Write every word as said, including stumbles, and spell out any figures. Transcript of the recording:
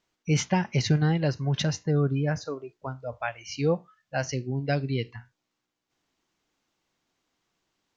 Esta es una de las muchas teorías sobre cuándo apareció la segunda grieta.